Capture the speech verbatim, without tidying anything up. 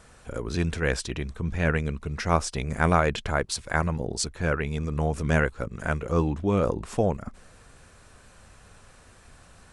uh, was interested in comparing and contrasting allied types of animals occurring in the North American and Old World fauna.